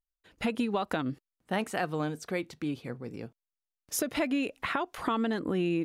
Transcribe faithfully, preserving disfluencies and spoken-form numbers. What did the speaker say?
Peggy, welcome. Thanks, Evelyn. It's great to be here with you. So, Peggy, how prominently